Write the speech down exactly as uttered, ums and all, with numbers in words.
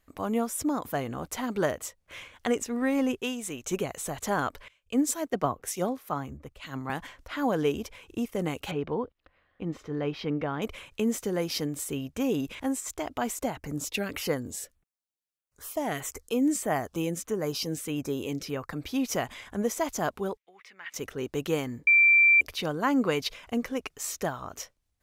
on your smartphone or tablet. And it's really easy to get set up. Inside the box, you'll find the camera, power lead, Ethernet cable, installation guide, installation C D, and step-by-step instructions. First, insert the installation C D into your computer and the setup will automatically begin. Select your language and click Start.